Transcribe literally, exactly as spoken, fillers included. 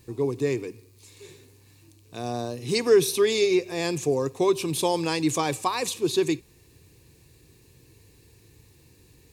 or go with David. Uh, Hebrews three and four quotes from Psalm ninety-five, five specific